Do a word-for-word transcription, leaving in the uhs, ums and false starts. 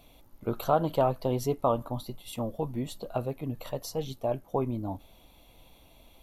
Le crâne est caractérisé par une constitution robuste avec une crête sagittale proéminente.